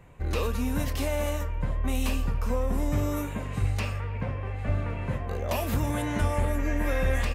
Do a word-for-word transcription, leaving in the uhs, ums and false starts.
Lord, you have kept me close.